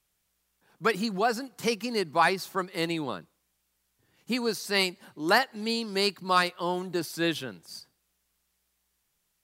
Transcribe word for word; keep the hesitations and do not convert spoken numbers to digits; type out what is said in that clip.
But he wasn't taking advice from anyone. He was saying, let me make my own decisions.